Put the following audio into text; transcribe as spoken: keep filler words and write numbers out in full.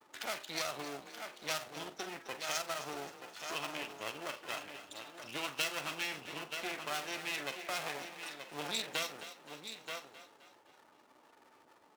किया हो या भूत ने पछाड़ा हो तो हमें डर लगता है। जो डर हमें भूत के बारे में लगता है वही डर वही डर